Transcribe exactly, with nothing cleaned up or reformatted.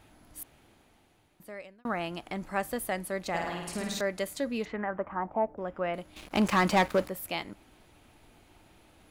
in the ring and press the sensor gently to ensure distribution of the contact liquid and contact with the skin.